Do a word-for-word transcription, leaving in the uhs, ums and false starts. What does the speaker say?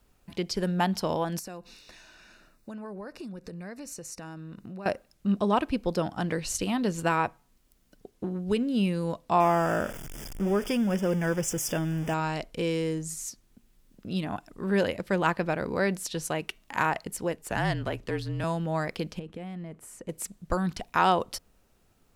to the mental. And so when we're working with the nervous system, what a lot of people don't understand is that when you are working with a nervous system that is, you know, really, for lack of better words, just like at its wit's end, like there's no more it can take in, it's it's burnt out.